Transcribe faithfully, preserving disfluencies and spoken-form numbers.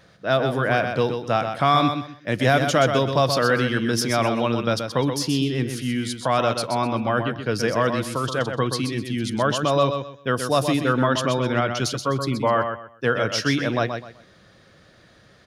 over at built dot com. And if you haven't tried Built Puffs already, you're missing out on one of the best protein-infused products on the market because they are the first ever protein-infused marshmallow. They're fluffy, they're marshmallow, they're not just a protein bar. They're a treat, and like